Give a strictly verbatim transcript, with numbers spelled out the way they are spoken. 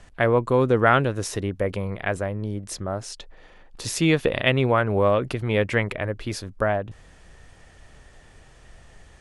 I will go the round of the city begging, as I needs must, to see if anyone will give me a drink and a piece of bread.